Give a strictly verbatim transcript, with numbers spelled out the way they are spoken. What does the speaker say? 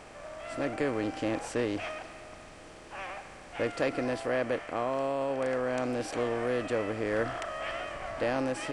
It's not good when you can't see. They've taken this rabbit all the way around this little ridge over here, down this hill.